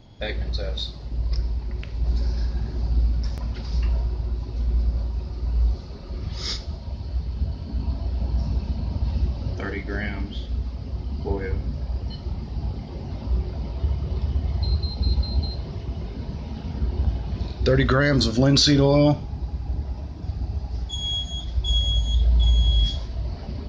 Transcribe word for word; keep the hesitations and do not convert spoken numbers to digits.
Eggman's house. Thirty grams oil. Thirty grams of linseed oil.